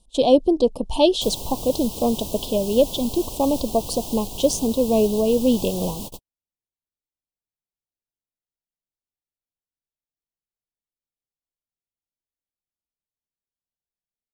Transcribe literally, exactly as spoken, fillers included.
She opened a capacious pocket in front of the carriage and took from it a box of matches and a railway reading lamp.